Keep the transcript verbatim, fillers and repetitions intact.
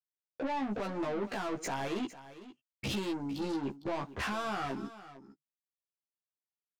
光棍佬教仔便宜獲貪